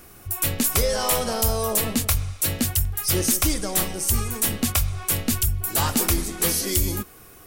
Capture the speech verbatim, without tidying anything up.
Get on out, just get on the scene, like a music machine.